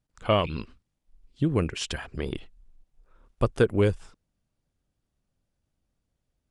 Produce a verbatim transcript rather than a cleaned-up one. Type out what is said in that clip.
Come, you understand me, but that with